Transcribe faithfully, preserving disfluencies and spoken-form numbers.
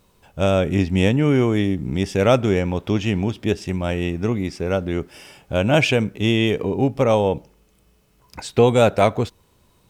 izmjenjuju i mi se radujemo tuđim uspjesima i drugi se raduju našem i upravo stoga tako